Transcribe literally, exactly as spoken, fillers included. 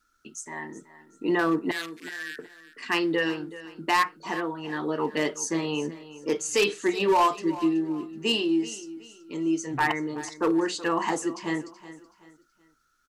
and, you know, kind of backpedaling a little bit, saying it's safe for you all to do these in these environments, but we're still hesitant